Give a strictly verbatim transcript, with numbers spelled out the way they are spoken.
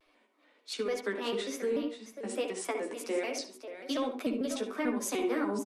She whispered anxiously as they descended the stairs. "You don't think Mister Clare will say no?"